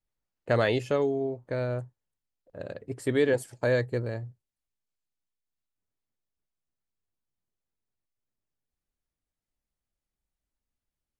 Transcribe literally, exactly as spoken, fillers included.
كمعيشة وك اكسبيرينس في الحياة كده يعني.